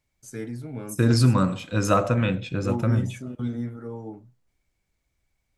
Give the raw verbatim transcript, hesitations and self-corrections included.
Seres humanos, é Seres isso. humanos, exatamente, Eu vi exatamente. isso no livro